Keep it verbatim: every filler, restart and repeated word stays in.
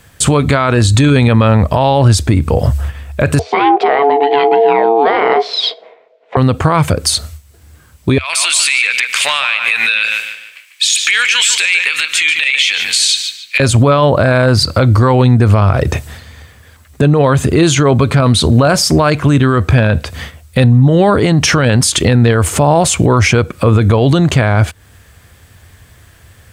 That's what God is doing among all his people. At the same time, we begin to hear less from the prophets. We also see a decline in the spiritual state of the two nations, as well as a growing divide. The north, Israel, becomes less likely to repent and more entrenched in their false worship of the golden calf